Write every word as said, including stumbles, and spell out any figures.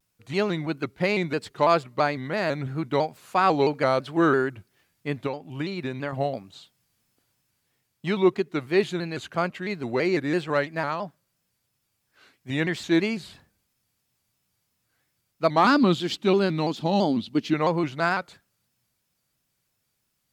dealing with the pain that's caused by men who don't follow God's word and don't lead in their homes. You look at the vision in this country, the way it is right now, the inner cities. The mamas are still in those homes, but you know who's not?